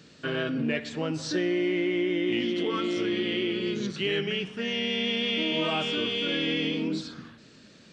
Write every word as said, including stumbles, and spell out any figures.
And next one sings, each one sings, give me things, lots of things.